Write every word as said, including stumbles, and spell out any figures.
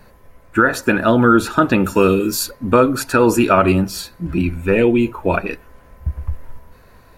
Dressed in Elmer's hunting clothes, Bugs tells the audience, Be vewy quiet.